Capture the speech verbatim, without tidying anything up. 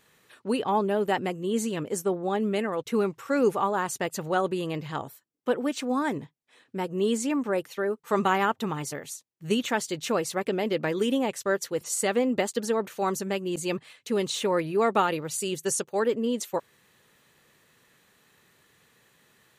We all know that magnesium is the one mineral to improve all aspects of well-being and health. But which one? Magnesium Breakthrough from Bioptimizers, the trusted choice recommended by leading experts with seven best-absorbed forms of magnesium to ensure your body receives the support it needs for